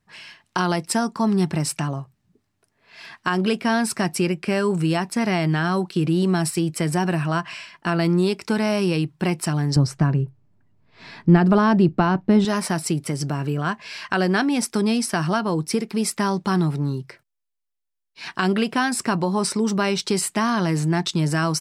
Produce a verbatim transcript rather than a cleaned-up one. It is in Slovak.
ale celkom neprestalo. Anglikánska cirkev viaceré náuky Ríma síce zavrhla, ale niektoré jej predsa len zostali. Nadvlády pápeža sa síce zbavila, ale namiesto nej sa hlavou cirkvi stal panovník. Anglikánska bohoslužba ešte stále značne zaostala